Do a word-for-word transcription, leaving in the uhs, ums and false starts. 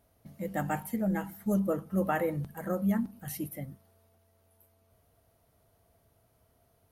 Eta Bartzelona Futbol Klubaren harrobian hasi zen.